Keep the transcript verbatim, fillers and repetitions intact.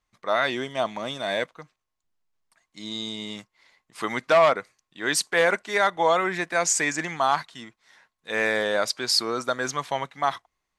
comprar, eu e minha mãe na época. E, e foi muito da hora. E eu espero que agora o G T A seis ele marque é, as pessoas da mesma forma que marcou